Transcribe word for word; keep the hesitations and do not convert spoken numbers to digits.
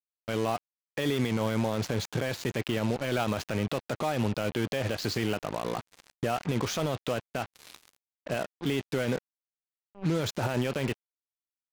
eliminoimaan sen stressitekijän mun elämästä, niin totta kai mun täytyy tehdä se sillä tavalla. Ja niin kuin sanottu, että liittyen myös tähän jotenkin